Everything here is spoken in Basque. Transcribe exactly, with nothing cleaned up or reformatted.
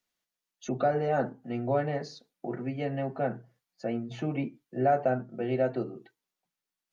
Sukaldean nengoenez, hurbilen neukan zainzuri latan begiratu dut.